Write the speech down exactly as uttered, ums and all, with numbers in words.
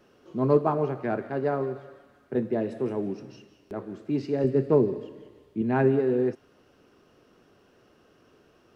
No nos vamos a quedar callados frente a estos abusos. La justicia es de todos y nadie debe